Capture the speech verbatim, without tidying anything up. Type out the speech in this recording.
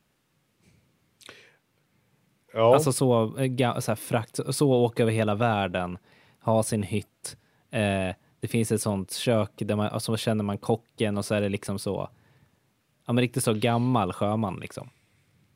Ja. Alltså så, så, här, frakt, så åka över hela världen, ha sin hytt. Eh, det finns ett sånt kök där man, och så känner man kocken och så är det liksom så, ja men riktigt så gammal sjöman liksom.